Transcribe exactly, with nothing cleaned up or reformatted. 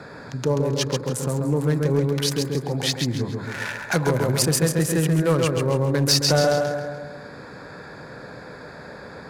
dólar de exportação, noventa e oito por cento do combustível. Agora, os sessenta e seis milhões provavelmente está